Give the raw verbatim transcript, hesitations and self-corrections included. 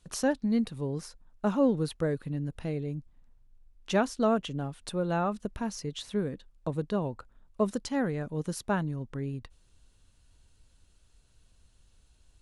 At certain intervals, a hole was broken in the paling, just large enough to allow of the passage through it of a dog, of the terrier or the spaniel breed.